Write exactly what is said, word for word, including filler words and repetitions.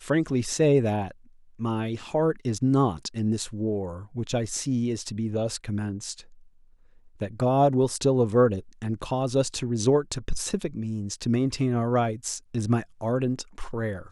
frankly say that my heart is not in this war, which I see is to be thus commenced, that God will still avert it and cause us to resort to pacific means to maintain our rights, is my ardent prayer.